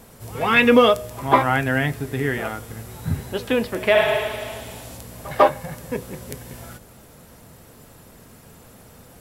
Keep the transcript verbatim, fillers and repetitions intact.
Wind them up. Come on, Ryan, they're anxious to hear you out there. This tune's for Kevin.